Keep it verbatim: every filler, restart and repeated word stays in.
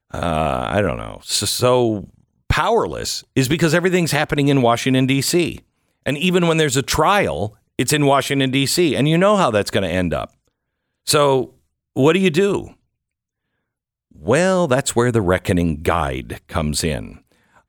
uh, I don't know, so, so powerless is because everything's happening in Washington, D C. And even when there's a trial, it's in Washington, D C. And you know how that's going to end up. So what do you do? Well, that's where the Reckoning Guide comes in.